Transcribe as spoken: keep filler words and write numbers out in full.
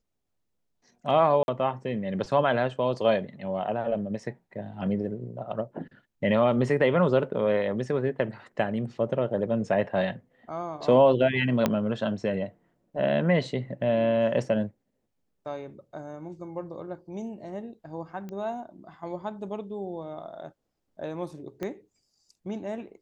اه هو طه حسين يعني، بس هو ما قالهاش وهو صغير يعني، هو قالها لما مسك عميد الآراء. يعني هو مسك تقريبا وزارة، مسك وزير التعليم في فترة غالبا ساعتها يعني. اه بس اه. هو صغير يعني، ما ما ملوش أمثال يعني. آه ماشي، آه اسأل انت. طيب آه ممكن برضو اقول لك مين قال، هو حد بقى، هو حد برضو آه آه، مصري، اوكي. مين قال